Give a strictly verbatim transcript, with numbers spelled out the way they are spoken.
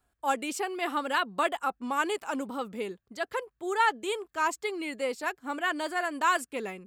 ऑडिशनमे हमरा बड्ड अपमानित अनुभव भेल जखन पूरा दिन कास्टिंग निर्देशक हमरा नजरअंदाज कयलनि।